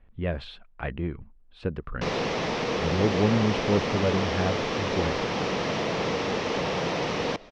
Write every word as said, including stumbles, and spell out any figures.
"Yes, I do," said the prince, and the old woman was forced to let him have his way.